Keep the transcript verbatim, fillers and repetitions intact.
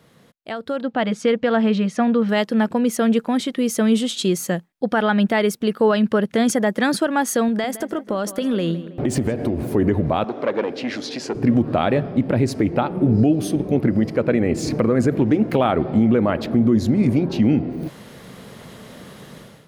É autor do parecer pela rejeição do veto na Comissão de Constituição e Justiça. O parlamentar explicou a importância da transformação desta proposta em lei. Esse veto foi derrubado para garantir justiça tributária e para respeitar o bolso do contribuinte catarinense. Para dar um exemplo bem claro e emblemático, em dois mil e vinte e um...